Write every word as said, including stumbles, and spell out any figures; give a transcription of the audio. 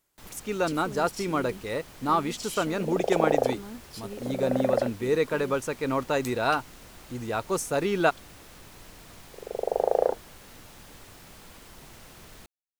Skill ಅನ್ನ ಜಾಸ್ತಿ ಮಾಡಕ್ಕೆ ನಾವ್ ಇಷ್ಟು ಸಮಯನ್ ಹೂಡಿಕೆ ಮಾಡಿದ್ವಿ, ಮತ್ ಈಗ ನೀವ್ ಅದನ್ನ ಬೇರೆ ಕಡೆ ಬಳಸಕ್ಕೆ ನೋಡ್ತಾ ಇದ್ದೀರಾ? ಇದು ಯಾಕೋ ಸರಿ ಇಲ್ಲ.